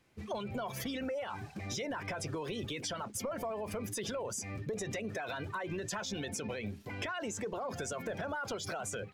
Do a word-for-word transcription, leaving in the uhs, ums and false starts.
Und noch viel mehr. Je nach Kategorie geht's schon ab zwölf Euro fünfzig los. Bitte denkt daran, eigene Taschen mitzubringen. Kalis Gebrauchtes auf der Permatostraße.